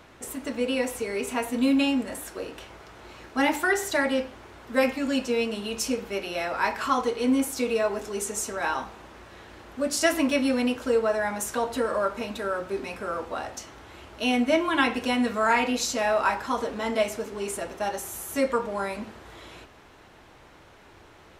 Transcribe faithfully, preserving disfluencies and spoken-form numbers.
That the video series has a new name this week. When I first started regularly doing a YouTube video, I called it In the Studio with Lisa Sorrell, which doesn't give you any clue whether I'm a sculptor or a painter or a bootmaker or what. And then when I began the variety show, I called it Mondays with Lisa, but that is super boring.